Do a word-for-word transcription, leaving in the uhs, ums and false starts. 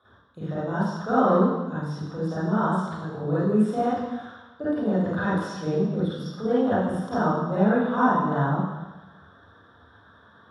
If I must go, I suppose I must, McCoy Lee said, looking at the kite string, which was pulling at the stump very hard now.